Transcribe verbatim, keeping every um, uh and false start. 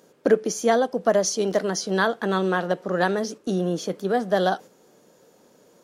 Propiciar la cooperació internacional en el marc de programes i iniciatives de la